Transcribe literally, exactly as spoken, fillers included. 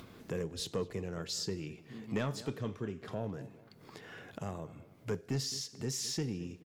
that it was spoken in our city. Now it's become pretty common. Um, but this this city